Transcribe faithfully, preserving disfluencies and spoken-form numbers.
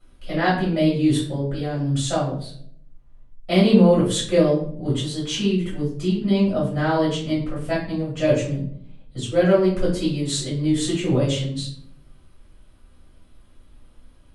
cannot be made useful beyond themselves. Any mode of skill which is achieved with deepening of knowledge and perfecting of judgment is readily put to use in new situations